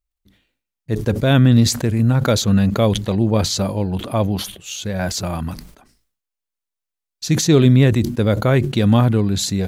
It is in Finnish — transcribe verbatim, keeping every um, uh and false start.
että pääministeri Nakasonen kautta luvassa ollut avustus jää saamatta. Siksi oli mietittävä kaikkia mahdollisia